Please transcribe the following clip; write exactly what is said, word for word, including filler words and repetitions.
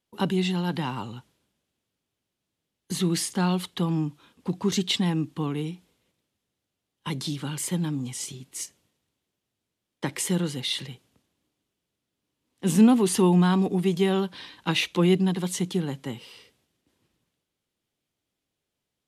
a běžela dál. Zůstal v tom kukuřičném poli a díval se na měsíc. Tak se rozešli. Znovu svou mámu uviděl až po jednadvaceti letech.